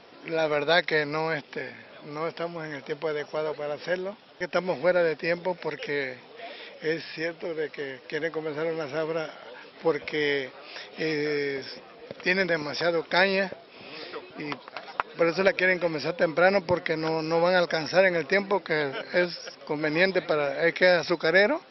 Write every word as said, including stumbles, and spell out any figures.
La verdad que no, este, no estamos en el tiempo adecuado para hacerlo. Estamos fuera de tiempo porque es cierto de que quieren comenzar una zafra porque eh, tienen demasiado caña y por eso la quieren comenzar temprano porque no, no van a alcanzar en el tiempo que es conveniente para el que es azucarero.